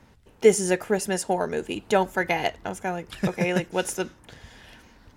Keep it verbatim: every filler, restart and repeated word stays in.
this is a Christmas horror movie. Don't forget. I was kind of like, okay, like, what's the...